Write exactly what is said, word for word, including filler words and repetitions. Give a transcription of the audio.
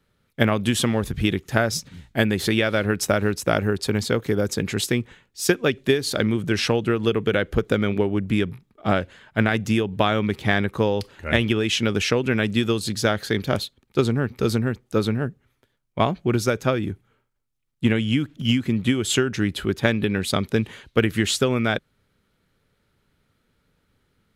And I'll do some orthopedic tests, and they say, yeah, that hurts, that hurts, that hurts. And I say, okay, that's interesting. Sit like this. I move their shoulder a little bit. I put them in what would be a uh, an ideal biomechanical okay. angulation of the shoulder, and I do those exact same tests. Doesn't hurt, doesn't hurt, doesn't hurt. Well, what does that tell you? You know, you you can do a surgery to a tendon or something, but if you're still in that